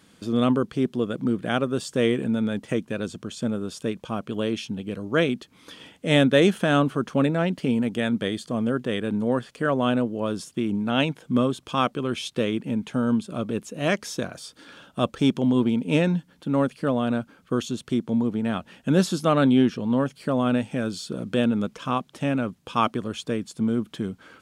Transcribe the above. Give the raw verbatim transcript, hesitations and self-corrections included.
So the number of people that moved out of the state, and then they take that as a percent of the state population to get a rate. And they found for twenty nineteen, again, based on their data, North Carolina was the ninth most popular state in terms of its excess of people moving in to North Carolina versus people moving out. And this is not unusual. North Carolina has been in the top ten of popular states to move to